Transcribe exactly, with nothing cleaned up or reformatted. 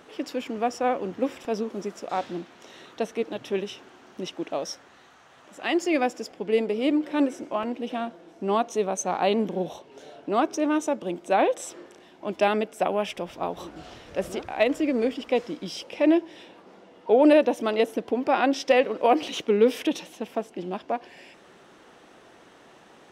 Hier zwischen Wasser und Luft versuchen sie zu atmen. Das geht natürlich nicht gut aus. Das Einzige, was das Problem beheben kann, ist ein ordentlicher Nordseewassereinbruch. Nordseewasser bringt Salz und damit Sauerstoff auch. Das ist die einzige Möglichkeit, die ich kenne, ohne dass man jetzt eine Pumpe anstellt und ordentlich belüftet. Das ist ja fast nicht machbar.